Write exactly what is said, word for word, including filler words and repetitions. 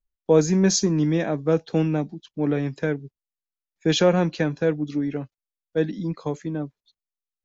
بازی مثل نیمه اول تند نبود، ملایم‌تر بود. فشار هم کمتر بود رو ایران. ولی این کافی نبود.